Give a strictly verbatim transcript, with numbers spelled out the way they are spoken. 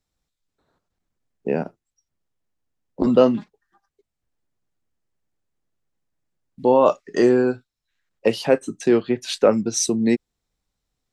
Ja. Und dann, boah, äh, ich hätte theoretisch dann bis zum nächsten